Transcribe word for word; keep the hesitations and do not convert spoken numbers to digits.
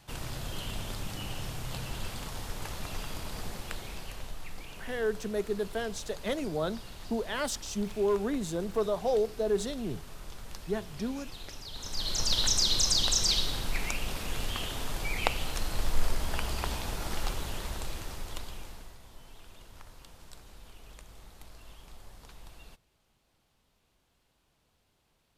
Prepared to make a defense to anyone who asks you for a reason for the hope that is in you. Yet do it.